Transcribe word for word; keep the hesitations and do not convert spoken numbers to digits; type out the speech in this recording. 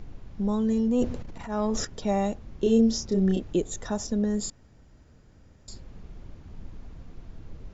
Molnylcke Health Care aims to meet its customers'